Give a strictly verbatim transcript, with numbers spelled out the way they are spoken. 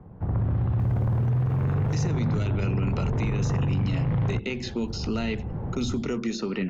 Es habitual verlo en partidas en línea de Xbox Live con su propio sobrenombre.